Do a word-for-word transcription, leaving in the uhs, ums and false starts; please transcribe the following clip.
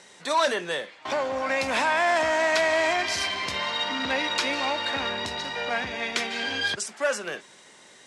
doing in there? Holding hands, making all kinds of plans. It's the president.